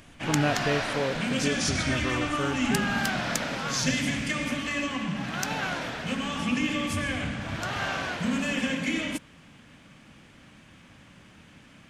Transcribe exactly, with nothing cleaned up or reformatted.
From that day forth, the Duke was never referred to.